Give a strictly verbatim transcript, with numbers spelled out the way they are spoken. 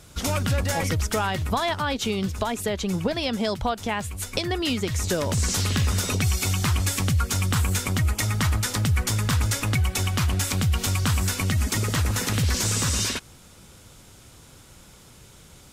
Or subscribe via iTunes by searching William Hill Podcasts in the music store.